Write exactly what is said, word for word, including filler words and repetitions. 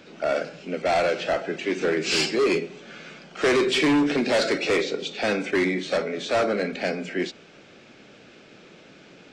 uh, Nevada Chapter two thirty-three B, created two contested cases, ten three seventy-seven and ten three